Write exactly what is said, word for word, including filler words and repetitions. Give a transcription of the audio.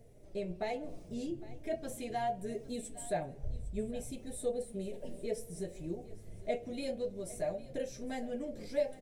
empenho e capacidade de execução. E o município soube assumir esse desafio, acolhendo a doação, transformando-a num projeto